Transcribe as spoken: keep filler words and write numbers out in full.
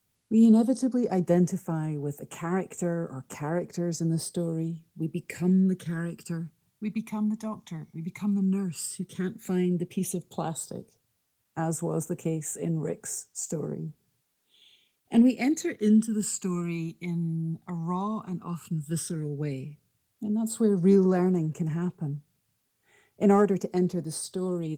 We inevitably identify with a character or characters in the story. We become the character. We become the doctor. We become the nurse who can't find the piece of plastic, as was the case in Rick's story. And we enter into the story in a raw and often visceral way. And that's where real learning can happen. In order to enter the story,